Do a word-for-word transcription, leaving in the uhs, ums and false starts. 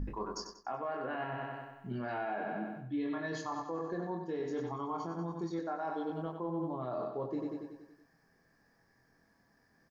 করেছে। আবার মানে সম্পর্কের মধ্যে যে ভালোবাসার মধ্যে যে তারা বিভিন্ন রকম প্রতি